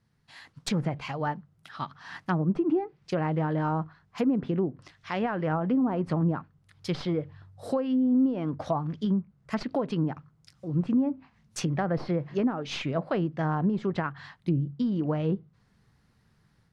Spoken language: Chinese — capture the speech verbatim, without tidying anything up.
就在台湾。好，那我们今天就来聊聊黑面琵鹭，还要聊另外一种鸟，这是灰面狂鹰，它是过境鸟。我们今天请到的是野鸟学会的秘书长吕义维。